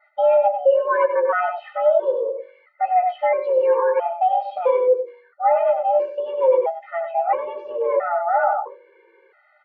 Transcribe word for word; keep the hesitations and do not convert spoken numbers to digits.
And if you want to provide training for your churches, your organizations, we're in a new season in this country. We're in a new season in our world.